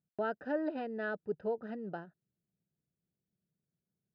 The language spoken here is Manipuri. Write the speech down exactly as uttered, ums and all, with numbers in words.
ꯋꯥꯈꯜ ꯍꯦꯟꯅ ꯄꯨꯊꯣꯛꯍꯟꯕ